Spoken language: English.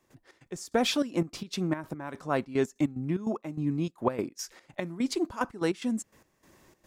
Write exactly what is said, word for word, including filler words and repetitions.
especially in teaching mathematical ideas in new and unique ways and reaching populations